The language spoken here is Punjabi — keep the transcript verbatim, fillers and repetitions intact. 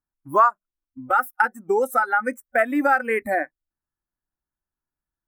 ਵਾਹ, ਬਸ ਅੱਜ ਦੋ ਸਾਲਾਂ ਵਿੱਚ ਪਹਿਲੀ ਵਾਰ ਲੇਟ ਹੈ।